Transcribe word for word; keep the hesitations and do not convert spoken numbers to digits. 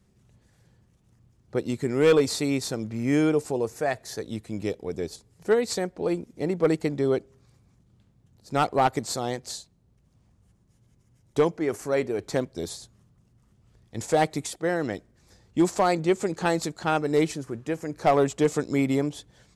But you can really see some beautiful effects that you can get with this. Very simply, anybody can do it. It's not rocket science. Don't be afraid to attempt this. In fact, experiment. You'll find different kinds of combinations with different colors, different mediums.